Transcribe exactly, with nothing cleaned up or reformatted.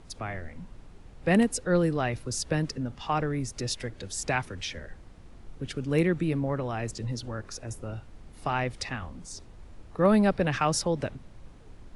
inspiring. Bennett's early life was spent in the Potteries district of Staffordshire, which would later be immortalized in his works as the Five Towns. Growing up in a household that